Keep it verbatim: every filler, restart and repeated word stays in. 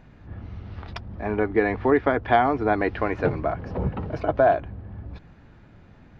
Ended up getting forty-five pounds, and that made twenty-seven bucks. That's not bad.